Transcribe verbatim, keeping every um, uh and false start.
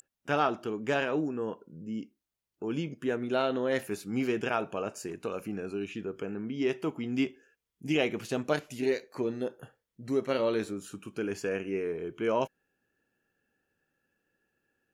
Tra l'altro gara uno di Olimpia Milano Efes mi vedrà al palazzetto, alla fine sono riuscito a prendere un biglietto, quindi direi che possiamo partire con due parole su, su tutte le serie playoff.